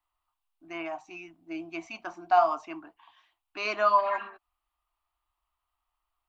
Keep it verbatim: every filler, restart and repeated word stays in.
de así, de indiecito sentado siempre. Pero